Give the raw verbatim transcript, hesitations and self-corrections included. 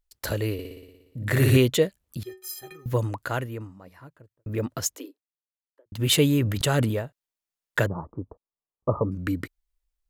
स्थले गृहे च यत् सर्वं कार्यं मया कर्तव्यम् अस्ति तद्विषये विचार्य कदाचित् अहं बिभेमि।